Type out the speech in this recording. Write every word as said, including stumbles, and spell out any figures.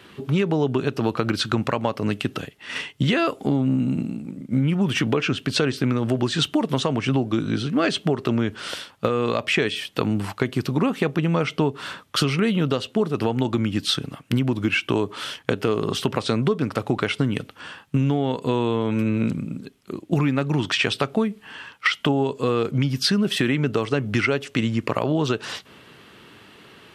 Не было бы этого, как говорится, компромата на Китай. Я, не будучи большим специалистом именно в области спорта, но сам очень долго занимаюсь спортом и общаюсь там в каких-то кругах, я понимаю, что, к сожалению, да, спорт – это во многом медицина. Не буду говорить, что это сто процентов допинг, такого, конечно, нет. Но уровень нагрузок сейчас такой, что медицина все время должна бежать впереди паровоза.